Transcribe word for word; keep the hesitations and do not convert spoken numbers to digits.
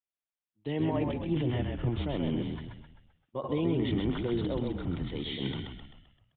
There might even have become friends, but the Englishman closed all the conversation.